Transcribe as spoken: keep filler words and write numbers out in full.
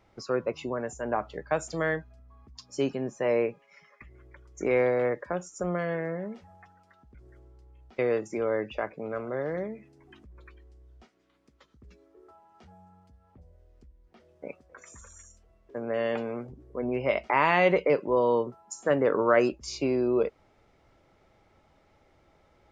the sort that you want to send off to your customer. So you can say, dear customer, here's your tracking number. Thanks. And then when you hit add, it will send it right to